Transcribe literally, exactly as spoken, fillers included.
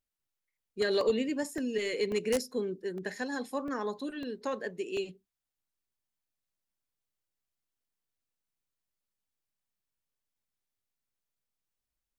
يلا قولي لي بس ال- النجريسكو ندخلها الفرن على طول تقعد قد ايه؟